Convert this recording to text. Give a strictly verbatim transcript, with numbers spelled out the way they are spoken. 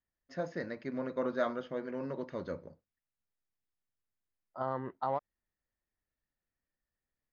ইচ্ছা আছে? নাকি মনে করো যে আমরা সবাই মিলে অন্য কোথাও যাবো? আম আমার